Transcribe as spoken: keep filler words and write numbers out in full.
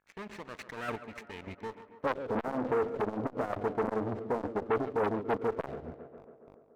Senza vascolare sistemico possono anche essere indicate come resistenze periferiche totali.